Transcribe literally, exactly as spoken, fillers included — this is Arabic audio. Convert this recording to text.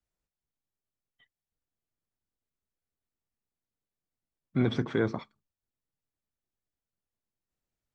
نفسك في ايه يا صاحبي؟